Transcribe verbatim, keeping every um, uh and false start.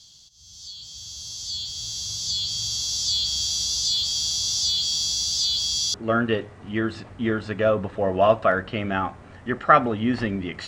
Learned it years years ago before Wildfire came out. You're probably using the